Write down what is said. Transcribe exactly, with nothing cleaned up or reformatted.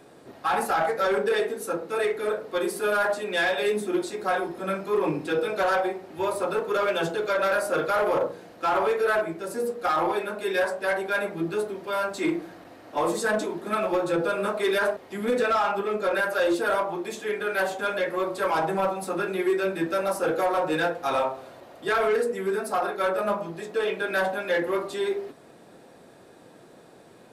आणि साकेत अयोध्या येथील सत्तर एकर परिसराची न्यायालयीन सुरक्षेखाली उत्खनन करून जतन करावे व सदर पुरावे नष्ट करणाऱ्या सरकारवर कारवाई करावी। तसेच कारवाई न केल्यास त्या ठिकाणी बुद्ध स्तूपांची अवशेषांची उत्खनन व जतन न केल्यास तीव्र जन आंदोलन करण्याचा इशारा बुद्धिस्ट इंटरनॅशनल नेटवर्कच्या माध्यमातून सदर निवेदन देताना सरकारला देण्यात आला। यावेळेस निवेदन सादर करताना बुद्धिस्ट इंटरनॅशनल नेटवर्कचे